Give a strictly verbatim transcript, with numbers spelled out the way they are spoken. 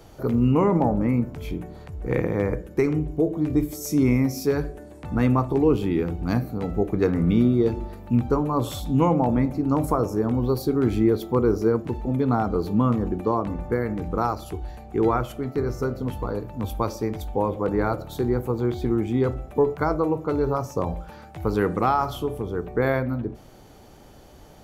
Normalmente é, tem um pouco de deficiência na hematologia, né? Um pouco de anemia, então nós normalmente não fazemos as cirurgias, por exemplo, combinadas, mama e abdômen, perna e braço. Eu acho que o interessante nos, nos pacientes pós-bariátricos seria fazer cirurgia por cada localização, fazer braço, fazer perna.